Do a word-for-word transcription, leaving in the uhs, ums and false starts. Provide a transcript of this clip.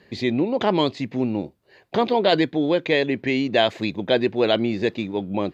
C'est nous, nous avons menti pour nous. Quand on regarde pour voir que les pays d'Afrique, on regarde pour la misère qui augmente,